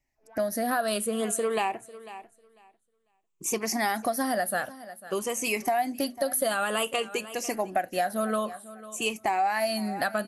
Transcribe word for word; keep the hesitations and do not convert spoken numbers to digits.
Entonces a veces el celular siempre sonaban cosas al azar. Entonces si yo estaba en TikTok se daba like al TikTok, se compartía solo si estaba en la pantalla